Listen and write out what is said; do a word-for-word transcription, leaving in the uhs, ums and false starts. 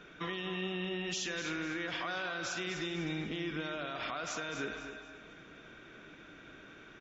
من شر حاسد إذا حسد